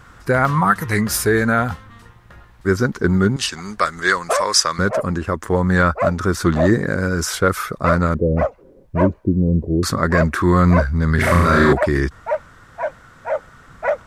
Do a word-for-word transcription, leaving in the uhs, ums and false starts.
der Marketing-Szene. Wir sind in München beim W und V Summit und ich habe vor mir André Soulier. Er ist Chef einer der wichtigen und großen Agenturen, nämlich von Aoki.